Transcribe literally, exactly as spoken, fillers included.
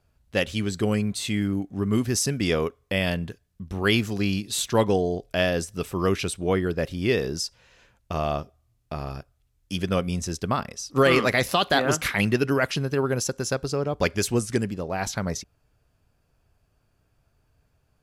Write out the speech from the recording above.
that he was going to remove his symbiote and bravely struggle as the ferocious warrior that he is, uh, uh, even though it means his demise, right? Mm. Like, I thought that yeah. was kind of the direction that they were going to set this episode up. Like, this was going to be the last time I see.